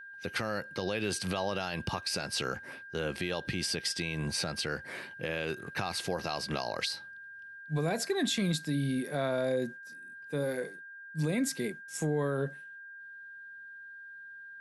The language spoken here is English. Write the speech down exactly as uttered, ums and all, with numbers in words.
the current, the latest Velodyne puck sensor, the V L P sixteen sensor, uh, costs four thousand dollars. Well, that's going to change the uh, the landscape for